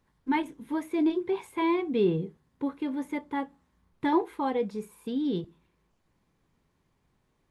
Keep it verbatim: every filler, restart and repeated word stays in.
Mas você nem percebe, porque você tá tão fora de si